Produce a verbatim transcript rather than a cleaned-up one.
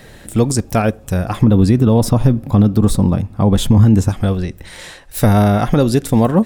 فلوجز بتاعت احمد ابو زيد اللي هو صاحب قناه دروس اونلاين او باشمهندس احمد ابو زيد. فاحمد ابو زيد في مره